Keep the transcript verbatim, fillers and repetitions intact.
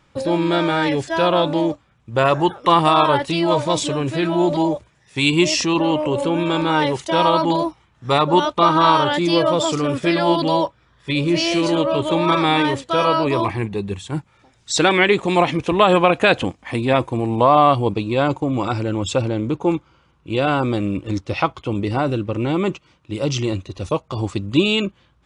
ثم ما يفترض. باب الطهارة وفصل في الوضوء فيه الشروط ثم ما يفترض. باب الطهارة وفصل في الوضوء فيه الشروط ثم ما يفترض. يلا حنبدأ الدرس. ها؟ السلام عليكم ورحمة الله وبركاته. حياكم الله وبياكم وأهلا وسهلا بكم يا من التحقتم بهذا البرنامج لأجل أن تتفقهوا في الدين